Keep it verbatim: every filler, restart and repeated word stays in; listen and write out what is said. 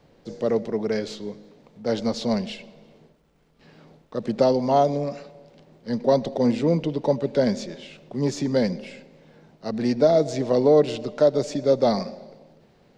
para o progresso das nações. O capital humano, enquanto conjunto de competências, conhecimentos, habilidades e valores de cada cidadão,